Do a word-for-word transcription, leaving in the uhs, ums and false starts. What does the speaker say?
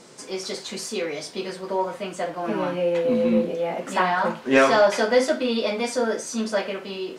is just too serious because with all the things that are going yeah, on. Yeah, yeah, yeah, yeah, yeah, exactly. You know? Yeah. So, so this will be, and this will, it seems like it'll be